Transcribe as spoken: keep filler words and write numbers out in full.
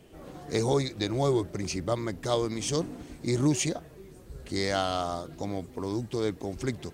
Es hoy de nuevo el principal mercado emisor y Rusia, que ha, como producto del conflicto